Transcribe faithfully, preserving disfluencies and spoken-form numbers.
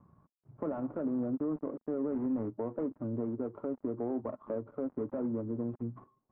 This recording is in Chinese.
富兰克林研究所是位于美国费城的一个科学博物馆和科学教育研究中心。